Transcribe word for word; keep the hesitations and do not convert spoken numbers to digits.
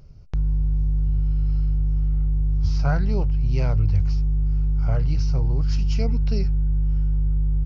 салют яндекс алиса лучше чем ты